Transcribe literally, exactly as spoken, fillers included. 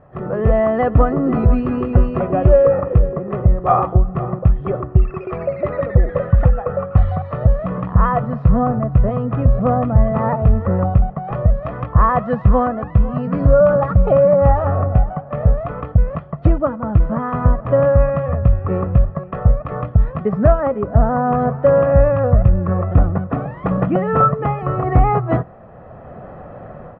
Le bondi bi. I just wanna thank you for my life. I just wanna give you all I have. You are my father. There's no any other.